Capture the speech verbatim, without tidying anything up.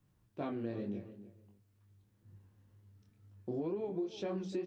تم میرے نے غروب الشمس